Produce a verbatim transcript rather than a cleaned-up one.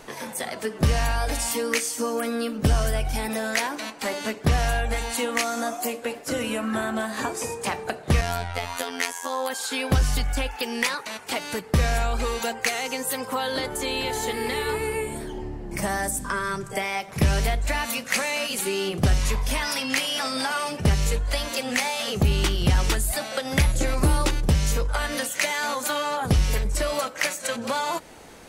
Type of girl that you wish for when you blow that candle out. Type of girl that you wanna take back to your mama house. Type of girl that don't ask for what she wants, you taking out. Type of girl who got bag and some quality of Chanel. Cause I'm that girl that drives you crazy, but you can't leave me alone. Got you thinking maybe I was supernatural, but you under spells or looked into a crystal ball.